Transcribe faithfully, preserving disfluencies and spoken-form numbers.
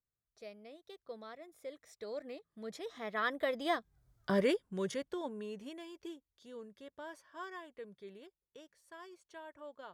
चेन्नई के Kumaran silk store ने मुझे हैरान कर दिया। अरे, मुझे तो उम्मीद ही नहीं थी कि उनके पास हर आइटम के लिए एक साइज़ चार्ट होगा।